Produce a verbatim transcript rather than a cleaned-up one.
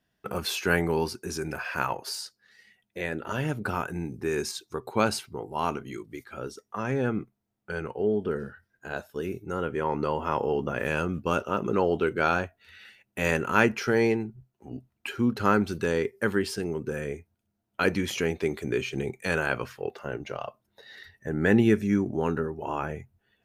of strangles is in the house. And I have gotten this request from a lot of you because I am an older athlete. None of y'all know how old I am, but I'm an older guy. And I train two times a day, every single day. I do strength and conditioning, and I have a full-time job. And many of you wonder why.